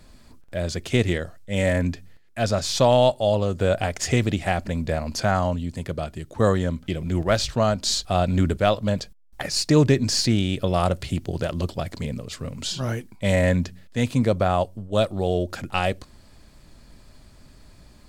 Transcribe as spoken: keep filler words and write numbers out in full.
as a kid here. And as I saw all of the activity happening downtown, you think about the aquarium, you know, new restaurants, uh, new development, I still didn't see a lot of people that looked like me in those rooms. Right. And thinking about what role could I play